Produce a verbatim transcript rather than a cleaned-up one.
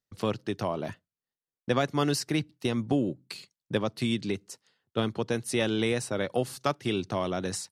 fyrtiotalet. Det var ett manuskript till en bok. Det var tydligt då en potentiell läsare ofta tilltalades